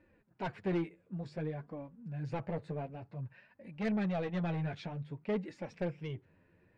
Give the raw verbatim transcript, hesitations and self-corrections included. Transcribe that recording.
tak vtedy museli ako zapracovať na tom. Germáni ale nemali na šancu. Keď sa stretli